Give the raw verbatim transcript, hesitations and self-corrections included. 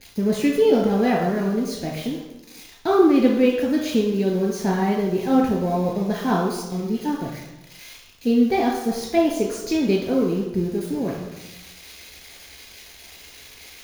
There was revealed, however, on inspection, only the brick of the chimney on one side and the outer wall of the house on the other. In depth, the space extended only to the flooring.